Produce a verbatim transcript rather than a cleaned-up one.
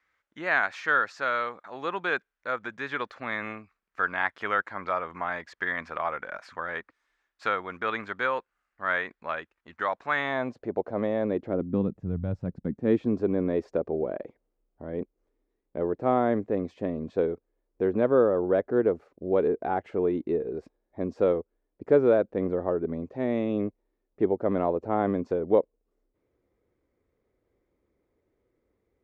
Yeah, sure. So a little bit of the digital twin vernacular comes out of my experience at Autodesk, right? So when buildings are built, right, like you draw plans, people come in, they try to build it to their best expectations, and then they step away, right? Over time, things change. So there's never a record of what it actually is. And so because of that, things are harder to maintain. People come in all the time and say, well,